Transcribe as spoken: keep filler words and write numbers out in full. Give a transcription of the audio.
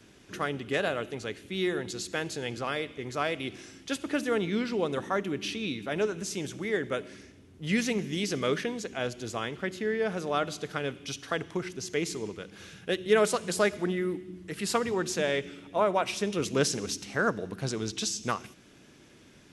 trying to get at are things like fear and suspense and anxiety, just because they're unusual and they're hard to achieve. I know that this seems weird, but using these emotions as design criteria has allowed us to kind of just try to push the space a little bit. It, you know, it's like, it's like when you, if you, somebody were to say, oh, I watched Schindler's List and it was terrible because it was just not